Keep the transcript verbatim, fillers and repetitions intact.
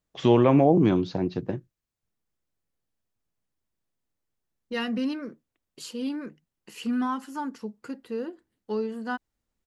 Zorlama olmuyor mu sence de? Yani benim şeyim film hafızam çok kötü. O yüzden